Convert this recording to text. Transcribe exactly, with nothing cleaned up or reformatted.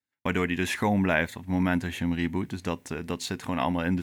Waardoor die dus schoon blijft op het moment dat je hem reboot. Dus dat, uh, dat zit gewoon allemaal in de